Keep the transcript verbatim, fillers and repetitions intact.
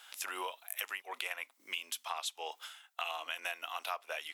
through every organic means possible. Um, and then on top of that, you